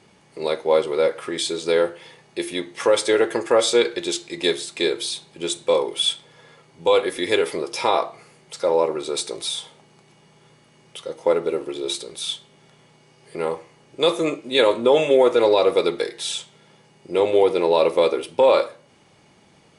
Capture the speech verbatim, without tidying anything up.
and likewise where that crease is there. If you press there to compress it, it just it gives gives. It just bows. But if you hit it from the top, it's got a lot of resistance. It's got quite a bit of resistance. You know, nothing, you know, no more than a lot of other baits. No more than a lot of others. But